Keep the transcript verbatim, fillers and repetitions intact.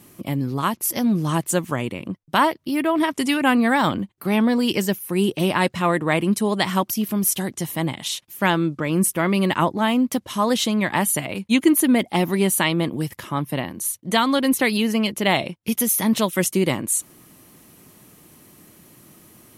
and lots and lots of writing. But you don't have to do it on your own. Grammarly is a free A I-powered writing tool that helps you from start to finish. From brainstorming an outline to polishing your essay, you can submit every assignment with confidence. Download and start using it today. It's essential for students.